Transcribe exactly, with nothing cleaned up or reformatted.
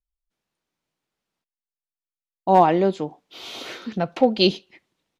어, 알려줘. 나 포기.